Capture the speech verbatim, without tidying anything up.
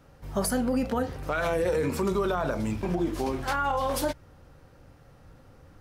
Awusala buka ibhola? Hayi ngifuna ukuyolala mina. Ubuka ibhola. Ah, awusala